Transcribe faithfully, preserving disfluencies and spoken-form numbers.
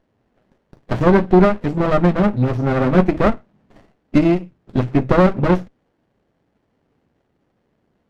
Esa lectura es una lamena, no es una gramática, y la escritora no es